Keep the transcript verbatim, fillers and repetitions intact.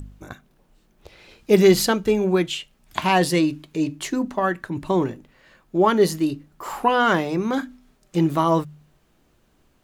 It is something which has a, a two-part component. One is the crime involved